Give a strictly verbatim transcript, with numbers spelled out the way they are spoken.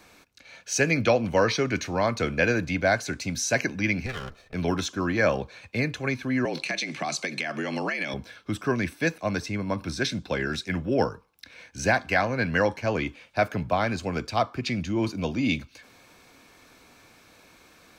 Sending Dalton Varsho to Toronto netted the D-backs their team's second leading hitter in Lourdes Gurriel and twenty-three-year-old catching prospect Gabriel Moreno, who's currently fifth on the team among position players in W A R. Zach Gallen and Merrill Kelly have combined as one of the top pitching duos in the league,